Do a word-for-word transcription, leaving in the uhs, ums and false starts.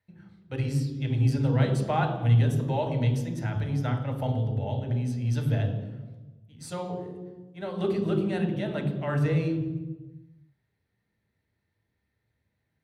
But he's I mean, he's in the right spot. When he gets the ball, he makes things happen. He's not gonna fumble the ball. I mean, he's he's a vet. So, you know, look at looking at it again, like, are they